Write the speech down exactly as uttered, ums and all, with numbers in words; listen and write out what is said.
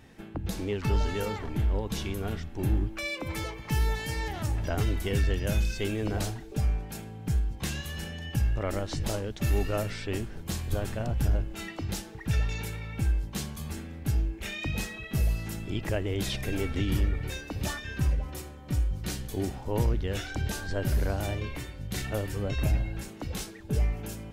Между звездами общий наш путь, там, где звезд семена прорастают в угасших закатах, и колечками дым уходят за край облака.